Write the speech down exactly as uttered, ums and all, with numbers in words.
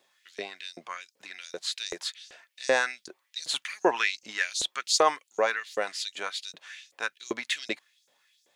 intervened in by the United States? And the answer is probably yes, but some writer friends suggested that it would be too many